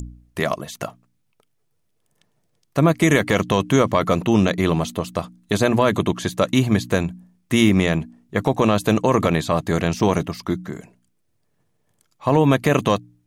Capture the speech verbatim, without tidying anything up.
Tialista. Tämä kirja kertoo työpaikan tunneilmastosta ja sen vaikutuksista ihmisten, tiimien ja kokonaisten organisaatioiden suorituskykyyn. Haluamme kertoa